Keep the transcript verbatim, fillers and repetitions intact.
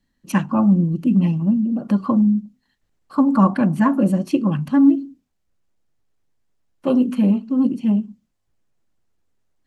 trải qua một mối tình này ấy, nhưng mà tôi không không có cảm giác về giá trị của bản thân ấy. Tôi nghĩ thế, tôi nghĩ thế.